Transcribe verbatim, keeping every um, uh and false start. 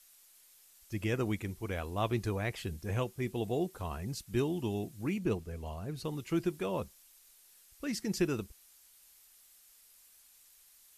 Together we can put our love into action to help people of all kinds build or rebuild their lives on the truth of God. Please consider the